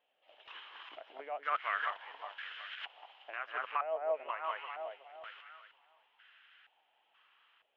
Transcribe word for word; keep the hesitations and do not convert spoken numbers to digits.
We got, we got far. And that's what the file's looking like.